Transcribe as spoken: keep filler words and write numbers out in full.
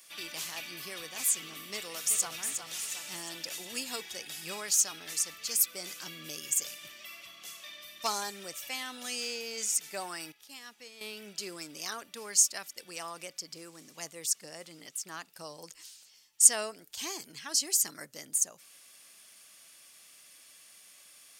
to have you here with us in the middle of summer, and we hope that your summers have just been amazing. Fun with families, going camping, doing the outdoor stuff that we all get to do when the weather's good and it's not cold. So, Ken, how's your summer been so far?